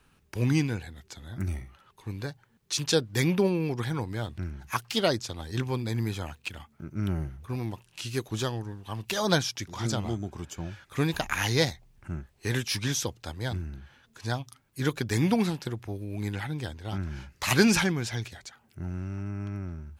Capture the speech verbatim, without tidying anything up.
봉인을 해놨잖아요. 네. 그런데 진짜 냉동으로 해놓으면 음. 아키라 있잖아. 일본 애니메이션 아키라. 음. 그러면 막 기계 고장으로 하면 깨어날 수도 있고 음, 하잖아. 뭐, 뭐 그렇죠. 그러니까 아예 음. 얘를 죽일 수 없다면 음. 그냥 이렇게 냉동 상태로 봉인을 하는 게 아니라 음. 다른 삶을 살게 하자. 음.